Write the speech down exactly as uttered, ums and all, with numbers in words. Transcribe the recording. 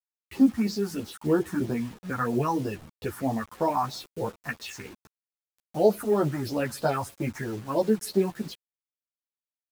two pieces of square tubing that are welded to form a cross or X shape. All four of these leg styles feature welded steel construction